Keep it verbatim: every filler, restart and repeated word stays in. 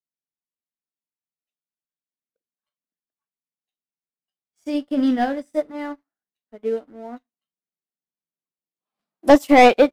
See, can you notice it now? If I do it more. That's right. It